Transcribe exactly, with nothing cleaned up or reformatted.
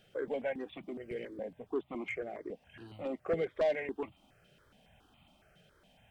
e guadagno sette milioni e mezzo, questo è lo scenario. Mm. Eh, come stare nei portafogli?